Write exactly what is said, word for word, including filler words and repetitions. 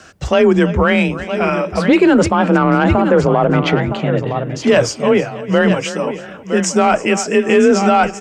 play with your brain. Uh, Speaking of the spy phenomenon, I thought there was a lot of Manchurian Candidate in this. Yes, oh yeah, very much so. It's not. It's it, it is not